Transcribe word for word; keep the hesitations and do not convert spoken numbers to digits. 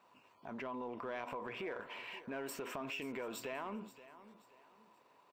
I'm drawing a little graph over here. Notice the function goes down,